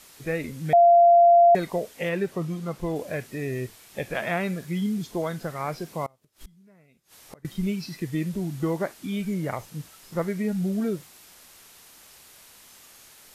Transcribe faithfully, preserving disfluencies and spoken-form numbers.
i dag, men går alle forlydender på, at, øh, at der er en rimelig stor interesse fra Kina af, og det kinesiske vindue lukker ikke i aften, så der vil vi have mulighed